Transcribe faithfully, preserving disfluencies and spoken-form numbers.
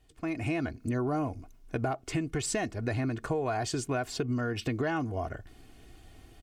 Plant Hammond near Rome. About ten percent of the Hammond coal ash is left submerged in groundwater.